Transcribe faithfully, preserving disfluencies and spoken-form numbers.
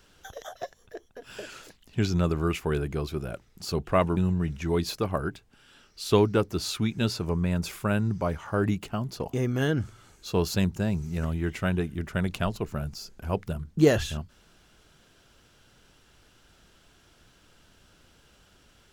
Here's another verse for you that goes with that. So Proverbs, rejoice the heart, so doth the sweetness of a man's friend by hearty counsel. Amen. So same thing, you know, you're trying to you're trying to counsel friends, help them. Yes. You know?